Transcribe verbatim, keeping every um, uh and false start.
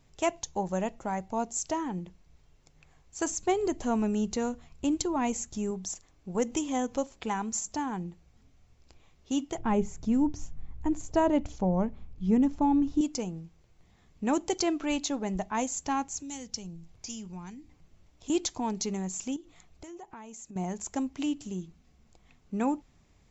kept over a tripod stand. Suspend the thermometer into ice cubes with the help of clamp stand. Heat the ice cubes and stir it for uniform heating. Note the temperature when the ice starts melting. T one. Heat continuously till the ice melts completely. Note